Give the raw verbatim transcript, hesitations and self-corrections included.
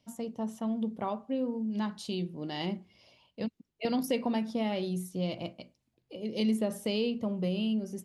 aceitação do próprio nativo, né? Eu, eu não sei como é que é aí, se é, é- é- eles aceitam bem os